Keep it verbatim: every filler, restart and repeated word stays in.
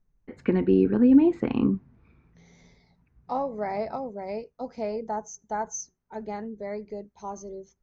it's going to be really amazing. All right, all right. Okay, that's that's again very good positive